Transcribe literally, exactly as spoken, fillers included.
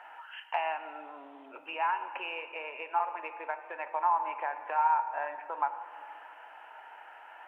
ehm, vi è anche eh, enorme deprivazione economica, già eh, insomma